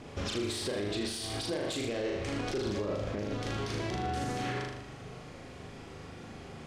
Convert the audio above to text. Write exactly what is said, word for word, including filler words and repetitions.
These stages, snatching at it doesn't work. Right?